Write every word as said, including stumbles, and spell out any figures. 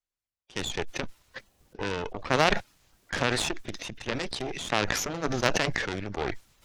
keşfettim. Ee, o kadar karışık bir tipleme ki şarkısının adı zaten Köylü Boy.